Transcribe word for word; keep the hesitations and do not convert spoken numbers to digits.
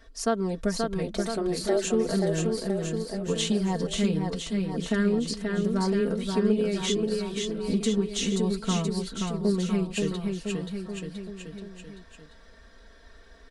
suddenly precipitated from the social emergence which she had attained, he found the valley of humiliation into which she was cast, only hatred.